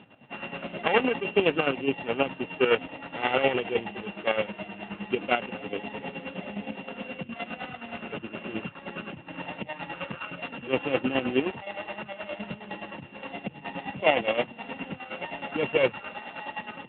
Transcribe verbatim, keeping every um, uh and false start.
I wonder if this thing is navigation. I'm not too sure. I don't want to get into this car and get back into it. As you can see. It also has menu. Oh, no. Yes, sir.